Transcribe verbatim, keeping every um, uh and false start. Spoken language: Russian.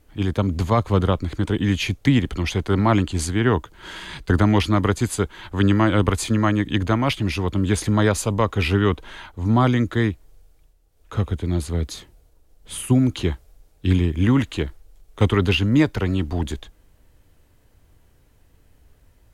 или там два квадратных метра, или четыре, потому что это маленький зверек. Тогда можно обратиться, внимание, обратить внимание и к домашним животным. Если моя собака живет в маленькой, как это назвать, сумке или люльке, которой даже метра не будет,